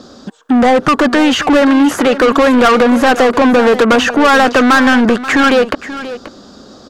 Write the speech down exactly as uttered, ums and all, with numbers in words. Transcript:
Da època të ish Kryeministri kërkoi nga Organizata e Kombeve të Bashkuara të marrë nën mbikëqyrje